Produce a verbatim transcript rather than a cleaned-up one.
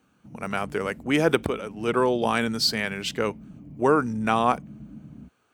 when I'm out there. Like, we had to put a literal line in the sand and just go, we're not